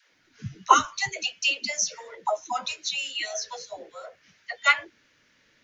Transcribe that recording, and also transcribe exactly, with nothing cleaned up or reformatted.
After the dictator's rule of forty-three years was over, the country